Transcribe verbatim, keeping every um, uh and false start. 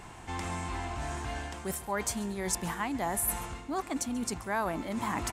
With fourteen years behind us, we'll continue to grow and impact